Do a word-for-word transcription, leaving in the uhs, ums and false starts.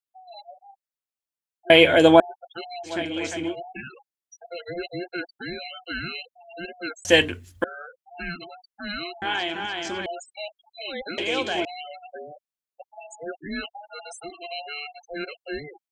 Right, or the one Chinese said time somebody failed that.